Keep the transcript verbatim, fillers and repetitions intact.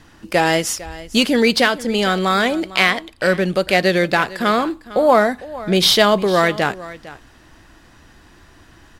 Guys, you can reach out to me online at urban book editor dot com or michelle berard dot com.